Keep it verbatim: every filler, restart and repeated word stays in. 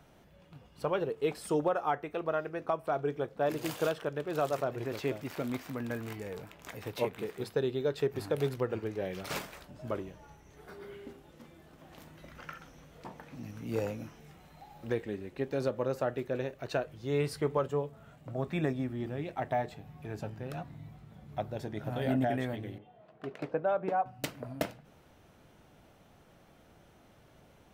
समझ रहे, एक सोबर आर्टिकल बनाने में कम फैब्रिक लगता है लेकिन क्रश करने पे ज़्यादा फैब्रिक लगता है। छः पीस का मिक्स बंडल मिल जाएगा ऐसा छः पीस, इस तरीके का छः पीस का मिक्स बंडल मिल जाएगा, बढ़िया ये आएगा, देख लीजिए कितने ज़बरदस्त आर्टिकल है। अच्छा ये इसके ऊपर जो मोती लगी हुई है ना, ये अटैच है, ये देख सकते हैं आप, अंदर से दिखा तो ये निकले वाली है। ये कितना भी आप